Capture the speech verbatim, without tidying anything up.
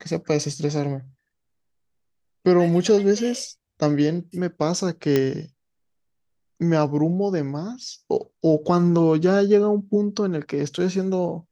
que sea para desestresarme. Pero muchas Básicamente, veces también me pasa que me abrumo de más o, o cuando ya llega un punto en el que estoy haciendo